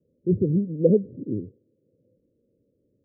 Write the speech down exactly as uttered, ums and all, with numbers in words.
He said, He loves you.